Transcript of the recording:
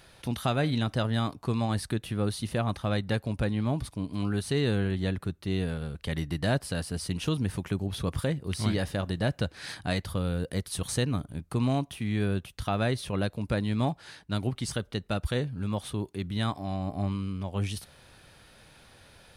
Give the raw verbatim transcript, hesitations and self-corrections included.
Ton travail, il intervient comment ? Est-ce que tu vas aussi faire un travail d'accompagnement ? Parce qu'on on le sait, il euh, y a le côté euh, caler des dates, ça, ça c'est une chose, mais il faut que le groupe soit prêt aussi ouais. à faire des dates, à être, euh, être sur scène. Comment tu, euh, tu travailles sur l'accompagnement d'un groupe qui serait peut-être pas prêt ? Le morceau est bien en, en enregistrement.